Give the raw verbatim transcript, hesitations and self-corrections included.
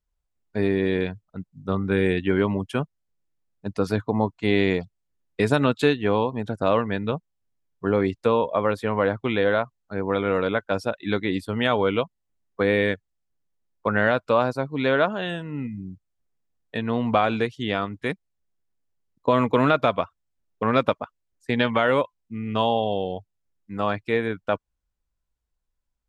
eh, an- donde llovió mucho. Entonces como que esa noche yo, mientras estaba durmiendo, por lo visto aparecieron varias culebras eh, por alrededor de la casa y lo que hizo mi abuelo fue poner a todas esas culebras en, en un balde gigante con, con una tapa, con una tapa. Sin embargo, no, no es que